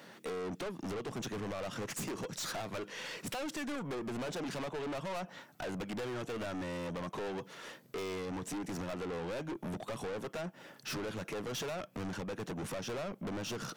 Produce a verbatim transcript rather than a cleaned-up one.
טוב, זה לא תוכן שכיף לומר לאחרי קצירות שלך, אבל סתם שתדעו, בזמן שהמלחמה קוראים מאחורה, אז בגידה מנוטרדם במקור מוציאים את אזמרלדה להורג, והוא כל כך אוהב אותה, שהוא הולך לקבר שלה ומחבק את הגופה שלה במשך